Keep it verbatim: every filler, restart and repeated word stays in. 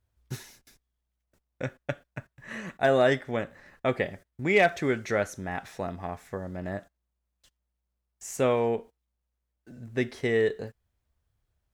I like when... Okay, we have to address Matt Flemhoff for a minute. So, the kid...